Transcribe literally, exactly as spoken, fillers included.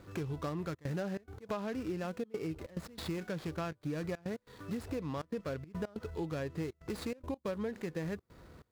के हुकाम का कहना है कि पहाड़ी इलाके में एक ऐसे शेर का शिकार किया गया है जिसके माथे पर भी दांत उगाए थे। इस शेर को परमिट के तहत